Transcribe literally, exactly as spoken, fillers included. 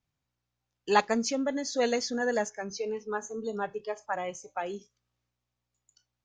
La canción Venezuela es una de las canciones más emblemáticas para ese país.